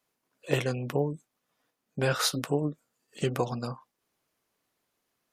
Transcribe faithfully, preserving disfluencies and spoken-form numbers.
Eilenbourg, Merseburg et Borna.